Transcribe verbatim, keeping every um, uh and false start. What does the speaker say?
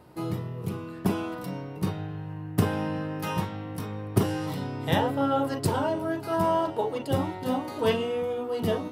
Half of the time we're gone, but we don't know where, we don't